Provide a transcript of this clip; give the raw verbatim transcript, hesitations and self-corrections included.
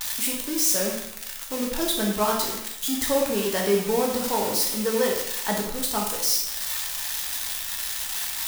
If you please, sir, when the postman brought it, he told me that they bored the holes in the lid at the post office.